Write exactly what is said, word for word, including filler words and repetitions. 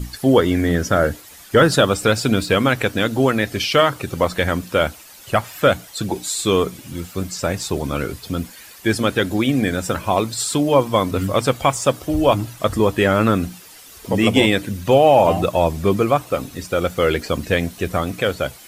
två in i så här. Jag är så jävla stressad nu så jag märker att när jag går ner till köket och bara ska hämta kaffe så, så du får inte säga sånar ut, men det är som att jag går in i nästan halvsovande. Mm. Alltså jag passar på mm. att låta hjärnan ligga i ett bad ja. av bubbelvatten istället för liksom tänka tankar och så här.